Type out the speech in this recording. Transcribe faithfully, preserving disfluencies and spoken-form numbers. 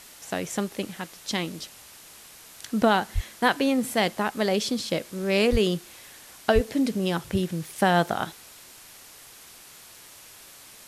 So something had to change. But that being said, that relationship really opened me up even further.